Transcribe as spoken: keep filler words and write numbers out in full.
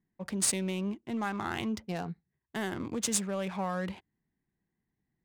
consuming in my mind. Yeah. Um, which is really hard.